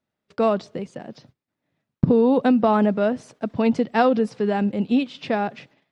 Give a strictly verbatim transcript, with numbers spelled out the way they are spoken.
God, they said. Paul and Barnabas appointed elders for them in each church